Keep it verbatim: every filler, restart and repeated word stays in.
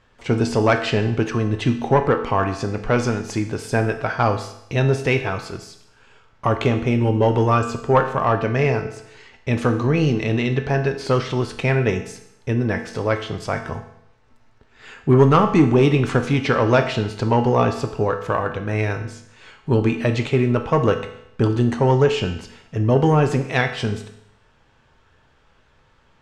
After this election between the two corporate parties in the presidency, the Senate, the House, and the state houses, our campaign will mobilize support for our demands and for green and independent socialist candidates in the next election cycle. We will not be waiting for future elections to mobilize support for our demands. We will be educating the public, building coalitions, and mobilizing actions